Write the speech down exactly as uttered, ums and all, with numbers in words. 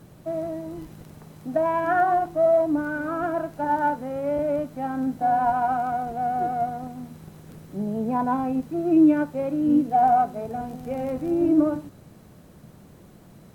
Da comarca de Chantal, niña naiciña querida de la que vimos